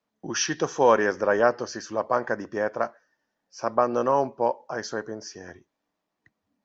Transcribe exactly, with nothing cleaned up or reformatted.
Uscito fuori e sdraiatosi sulla panca di pietra, s'abbandonò un po' ai suoi pensieri.